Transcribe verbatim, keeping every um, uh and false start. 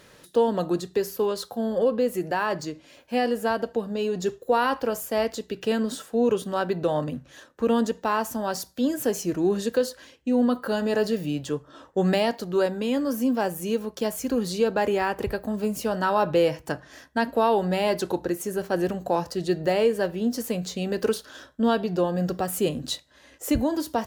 Estômago de pessoas com obesidade realizada por meio de quatro a sete pequenos furos no abdômen, por onde passam as pinças cirúrgicas e uma câmera de vídeo. O método é menos invasivo que a cirurgia bariátrica convencional aberta, na qual o médico precisa fazer um corte de dez a vinte centímetros no abdômen do paciente. Segundo os participantes,